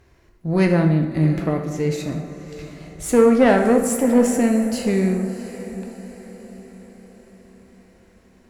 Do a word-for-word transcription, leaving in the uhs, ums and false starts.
with an improvisation. So yeah, let's listen to